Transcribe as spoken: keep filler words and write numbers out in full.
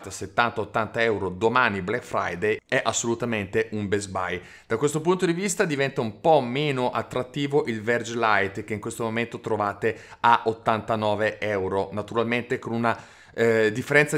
settanta ottanta euro domani Black Friday è assolutamente un best buy. Da questo punto di vista diventa un po' meno attrattivo il Verge Lite, che in questo momento trovate a ottantanove euro, naturalmente con una eh, differenza